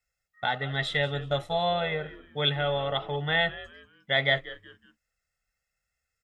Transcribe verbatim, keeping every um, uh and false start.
بعد ما شاف الضفاير والهوى راح ومات، رجعت